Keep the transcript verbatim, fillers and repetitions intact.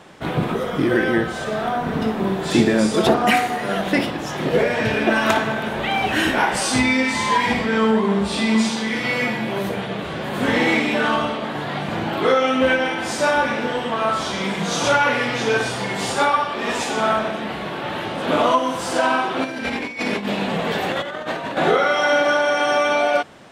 You heard it here. T-Dubs. Which I think it's Don't stop.